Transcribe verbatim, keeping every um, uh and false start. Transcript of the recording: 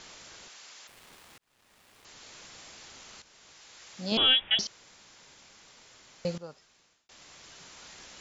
Не анекдот.